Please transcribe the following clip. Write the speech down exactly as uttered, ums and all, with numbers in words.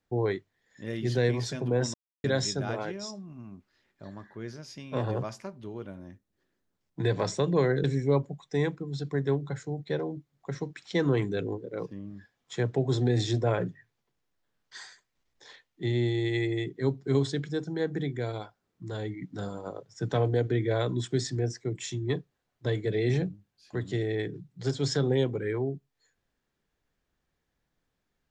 Foi. É E isso, daí você pensando com começa a criar longevidade, é, cidades. um, é uma coisa assim, é Aham. devastadora, né? Devastador. Ele viveu há pouco tempo e você perdeu um cachorro que era um cachorro pequeno ainda, era, um- era- Sim. tinha poucos meses de idade. E eu, eu sempre tento me abrigar na, na, tentava me abrigar nos conhecimentos que eu tinha da igreja, Sim, sim. porque, não sei se você lembra, eu